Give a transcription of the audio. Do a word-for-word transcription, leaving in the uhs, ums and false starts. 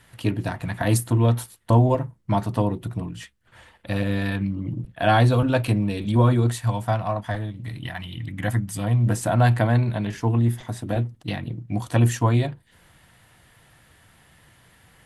التفكير بتاعك، انك عايز طول الوقت تتطور مع تطور التكنولوجيا. أم، انا عايز اقول لك ان اليو اي يو اكس هو فعلا اقرب حاجه للج- يعني للجرافيك ديزاين، بس انا كمان انا شغلي في حاسبات يعني مختلف شويه.